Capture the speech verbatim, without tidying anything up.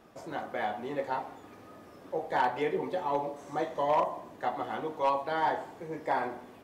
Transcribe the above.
ลักษณะแบบนี้นะครับโอกาสเดียวที่ผมจะเอาไม้กอล์ฟกลับมาหาลูกกอล์ฟได้ก็คือการ